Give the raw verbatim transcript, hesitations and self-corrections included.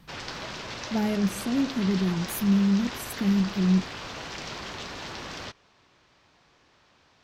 While some evidence may not stand in